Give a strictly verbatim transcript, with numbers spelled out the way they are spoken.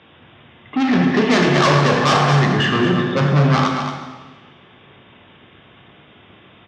Dies ist sicherlich auch der Tatsache geschuldet, dass man nach